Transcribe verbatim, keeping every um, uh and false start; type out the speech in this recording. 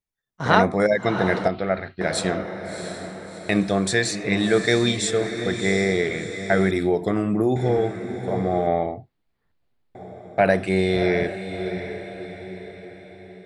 pero no Ajá. podía contener tanto la respiración. Entonces, él lo que hizo fue que averiguó con un brujo como para que